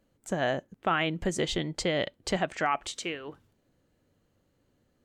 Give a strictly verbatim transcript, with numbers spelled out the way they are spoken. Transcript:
It's a fine position to, to have dropped to.